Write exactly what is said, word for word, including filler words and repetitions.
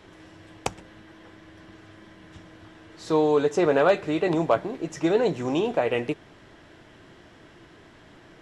So let's say whenever I create a new button, it's given a unique identifier.